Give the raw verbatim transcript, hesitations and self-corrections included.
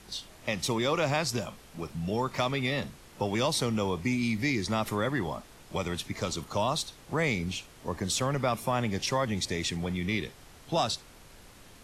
and Toyota has them, with more coming in. But we also know a B E V is not for everyone, whether it's because of cost, range, or concern about finding a charging station when you need it. Plus,